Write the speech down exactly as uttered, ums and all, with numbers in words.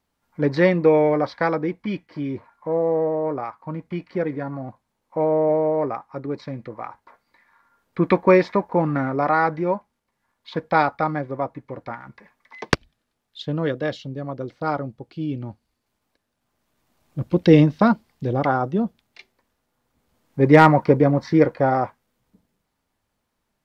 leggendo la scala dei picchi, oh là, con i picchi arriviamo oh là, a duecento watt. Tutto questo con la radio settata a mezzo watt portante. Se noi adesso andiamo ad alzare un pochino la potenza della radio, vediamo che abbiamo circa